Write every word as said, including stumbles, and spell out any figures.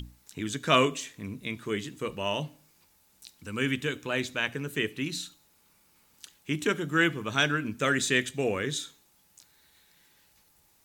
he was a coach in, in collegiate football. The movie took place back in the fifties. He took a group of one hundred thirty-six boys,